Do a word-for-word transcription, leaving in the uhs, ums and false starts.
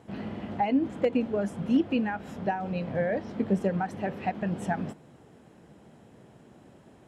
and that it was deep enough down in Earth, because there must have happened something